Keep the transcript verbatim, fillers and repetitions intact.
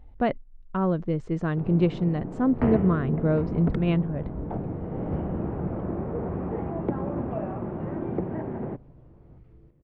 But all of this is on condition that something of mine grows into manhood.